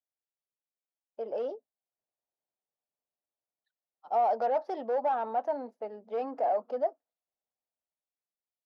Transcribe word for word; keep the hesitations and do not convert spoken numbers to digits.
الايه؟ اه، جربت البوبا عامة في الدرينك او كده.